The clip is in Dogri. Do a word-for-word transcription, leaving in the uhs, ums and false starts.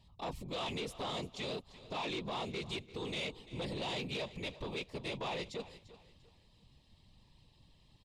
अफगानिस्तान च तालिबान दी जित्तू ने महिलाएं गी अपने भविक्ख दे बारे च